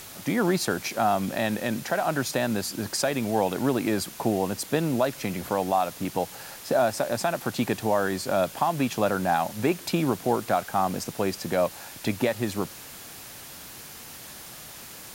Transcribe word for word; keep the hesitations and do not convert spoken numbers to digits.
do your research um, and, and try to understand this exciting world. It really is cool, and it's been life-changing for a lot of people. Uh, sign up for Teeka Tiwari's uh, Palm Beach letter now. big t report dot com is the place to go to get his report.